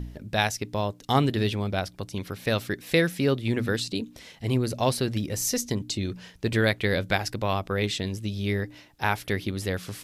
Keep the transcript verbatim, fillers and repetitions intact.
basketball on the Division One basketball team for Fairfield University, and he was also the assistant to the director of basketball operations the year after he was there for